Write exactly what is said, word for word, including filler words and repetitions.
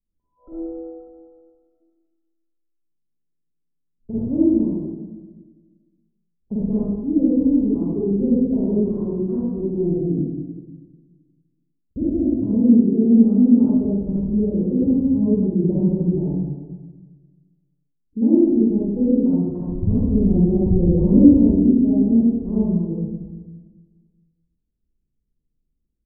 Es gab viele Kuchen auf dem Tisch, darunter einen Apfelkuchen. Bitte schreiben Sie Ihren Namen auf das Papier und unterschreiben Sie darunter. Menschen verstehen auch abstrakte Konzepte, darunter Liebe und Freiheit.